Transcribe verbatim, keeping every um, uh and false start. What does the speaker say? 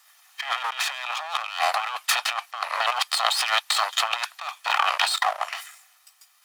Befälhavaren går upp för trappan med något som ser ut som toalettpapper under skon.